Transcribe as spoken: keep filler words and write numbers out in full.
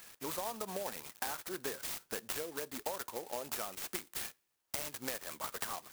It was on the morning after this that Joe read the article on John's speech and met him by the common.